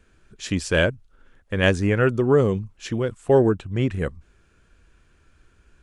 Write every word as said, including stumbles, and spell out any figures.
she said, and as he entered the room, she went forward to meet him.